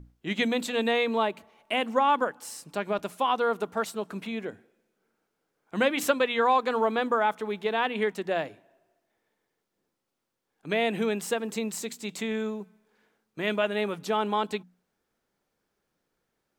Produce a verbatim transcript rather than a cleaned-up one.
You can mention a name like Ed Roberts and talk about the father of the personal computer. Or maybe somebody you're all going to remember after we get out of here today. A man who in seventeen sixty-two, a man by the name of John Montague,